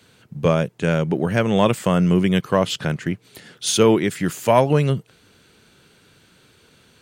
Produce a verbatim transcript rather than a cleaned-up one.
but uh, but we're having a lot of fun moving across country. So if you're following